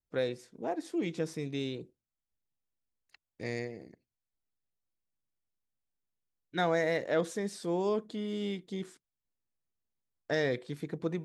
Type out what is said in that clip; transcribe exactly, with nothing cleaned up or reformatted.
pra isso. Vários suítes assim de. é, Não, é, é o sensor que, que, é, que fica por debaixo.